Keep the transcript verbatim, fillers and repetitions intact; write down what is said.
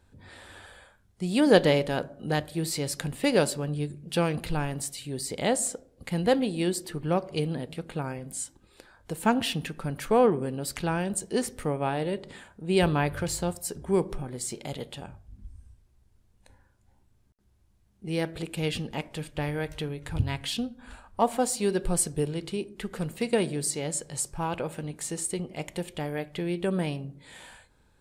The user data that U C S configures when you join clients to U C S can then be used to log in at your clients. The function to control Windows clients is provided via Microsoft's Group Policy Editor. The application Active Directory Connection offers you the possibility to configure U C S as part of an existing Active Directory domain.